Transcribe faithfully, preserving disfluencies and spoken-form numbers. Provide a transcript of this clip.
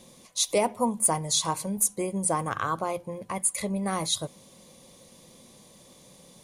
Schwerpunkt seines Schaffens bilden seine Arbeiten als Kriminalschriftsteller.